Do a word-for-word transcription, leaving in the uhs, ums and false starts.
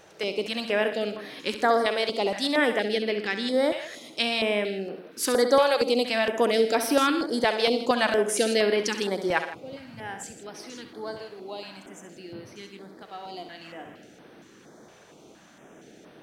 eh, que tienen que ver con estados de América Latina y también del Caribe, eh, sobre todo lo que tiene que ver con educación y también con la reducción de brechas de inequidad. ¿Cuál es la situación actual de Uruguay en este sentido? Decía que no escapaba a la realidad.